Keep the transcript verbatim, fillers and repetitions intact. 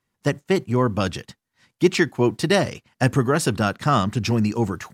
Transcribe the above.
that fit your budget. Get your quote today at Progressive dot com to join the over